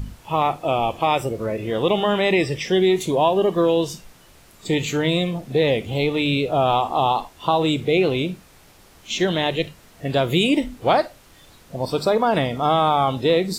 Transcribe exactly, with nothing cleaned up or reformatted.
po uh, positive right here. Little Mermaid is a tribute to all little girls to dream big. Haley, uh, uh, Holly Bailey, Sheer Magic, and David, what? Almost looks like my name. Um, Diggs,